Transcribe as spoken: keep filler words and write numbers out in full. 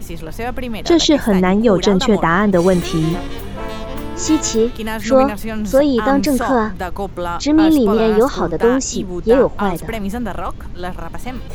这是很难有正确答案的问题。西奇说，所以当政客啊，殖民里面有好的东西，也有坏的。